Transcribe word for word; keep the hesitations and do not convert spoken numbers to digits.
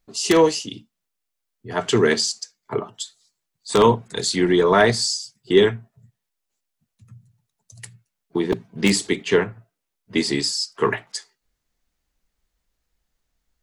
休息. You have to rest a lot. So, as you realize here, with this picture, this is correct.